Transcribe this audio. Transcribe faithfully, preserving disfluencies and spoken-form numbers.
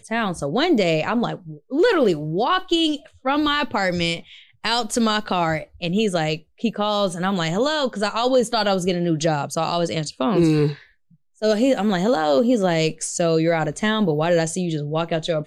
town. So one day I'm like literally walking from my apartment out to my car, and he's like, he calls, and I'm like, hello, because I always thought I was getting a new job, so I always answer phones. Mm. So he, I'm like, hello. He's like, so you're out of town, but why did I see you just walk out your